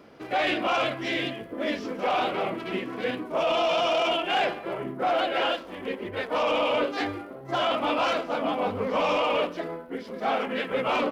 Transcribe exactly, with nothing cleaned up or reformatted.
Dei morti risusciarono di flintone, con goliardi di tipe coce, sama var, sama var, drugoce, risusciarono di